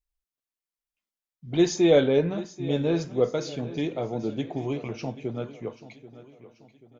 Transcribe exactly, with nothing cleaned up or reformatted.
Blessé à l'aine, Ménez doit patienter avant de découvrir le championnat turc.